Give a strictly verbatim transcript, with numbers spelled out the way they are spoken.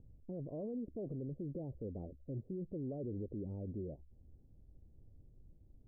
I have already spoken to Missus Gasser about it, and she is delighted with the idea.